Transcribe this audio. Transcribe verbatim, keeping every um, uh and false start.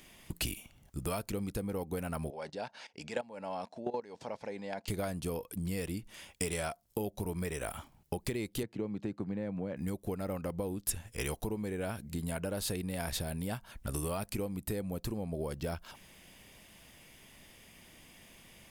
ki thutha wa kilomita mirongo ina na mugwanja ingira mwena waku urio barabara-ini ya Kiganjo Nyeri iria ukurumirira. Ukirikia kilomita ikumi na imwe ni ukuona roundabout iria ukurumirira nginya daraca-ini ya Chania, na thutha wa kilomita imwe turuma mugwanja